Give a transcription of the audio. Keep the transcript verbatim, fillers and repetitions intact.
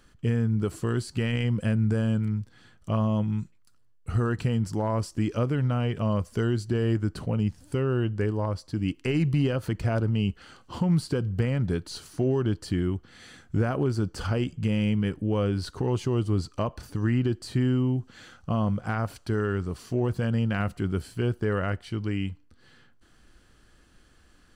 in the first game, and then um, Hurricanes lost the other night, uh, Thursday the twenty-third. They lost to the A B F Academy Homestead Bandits four to two. That was a tight game. It was Coral Shores was up three to two um, after the fourth inning. After the fifth, they were actually